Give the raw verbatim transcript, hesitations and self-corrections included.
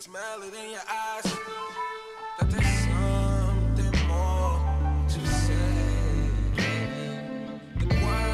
Smell it in your eyes, that there's something more to say than